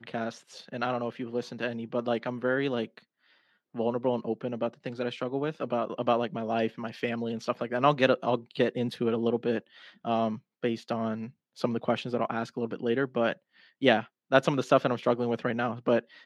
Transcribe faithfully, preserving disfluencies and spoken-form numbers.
Podcasts, and I don't know if you've listened to any, but like I'm very like vulnerable and open about the things that I struggle with about about like my life and my family and stuff like that. And I'll get I'll get into it a little bit um based on some of the questions that I'll ask a little bit later. But yeah, that's some of the stuff that I'm struggling with right now. But